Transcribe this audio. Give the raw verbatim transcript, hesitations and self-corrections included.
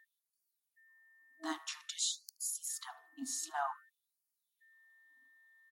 The judicial system is slow.